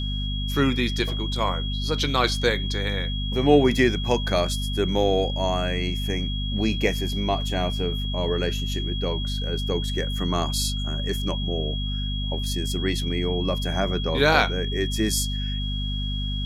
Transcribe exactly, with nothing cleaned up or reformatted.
through these difficult times. It's such a nice thing to hear. The more we do the podcast, the more I think we get as much out of our relationship with dogs as dogs get from us, uh, if not more. Obviously, there's a reason we all love to have a dog. Yeah. But it is...